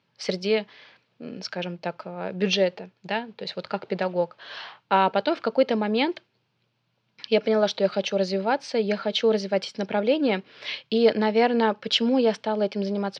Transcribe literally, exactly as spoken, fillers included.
среди, м, скажем так, а, бюджета, да, то есть вот как педагог. А потом в какой-то момент я поняла, что я хочу развиваться, я хочу развивать эти направления. И, наверно, почему я стала этим заниматься